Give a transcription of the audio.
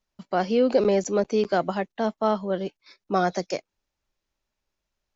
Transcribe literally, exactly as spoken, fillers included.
ފަހިޔުގެ މޭޒުމަތީގައި ބަހައްޓާފައި ހުރި މާތަކެއް